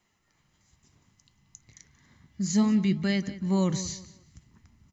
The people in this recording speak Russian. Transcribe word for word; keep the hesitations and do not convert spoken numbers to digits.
zombie bad worse